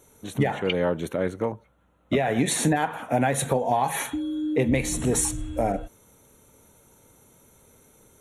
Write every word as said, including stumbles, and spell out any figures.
Just to yeah. make sure they are just icicles? Yeah, you snap an icicle off, it makes this uh,